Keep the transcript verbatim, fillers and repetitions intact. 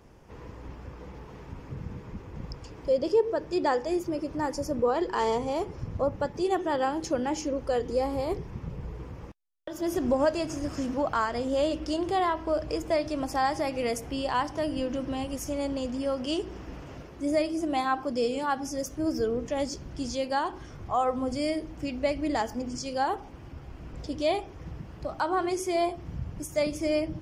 तो ये देखिए पत्ती डालते हैं इसमें कितना अच्छे से बॉयल आया है और पत्ती ने अपना रंग छोड़ना शुरू कर दिया है और इसमें से बहुत ही अच्छी से खुशबू आ रही है। यकीन कर आपको इस तरह की मसाला चाय की रेसिपी आज तक यूट्यूब में किसी ने नहीं दी होगी। जिस तरीके से मैं आपको दे रही हूँ आप इस रेसिपी को ज़रूर ट्राई कीजिएगा और मुझे फीडबैक भी लाजमी दीजिएगा, ठीक है। तो अब हम इसे इस तरीके से